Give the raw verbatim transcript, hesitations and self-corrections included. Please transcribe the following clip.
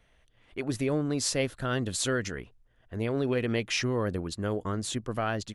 It was the only safe kind of surgery, and the only way to make sure there was no unsupervised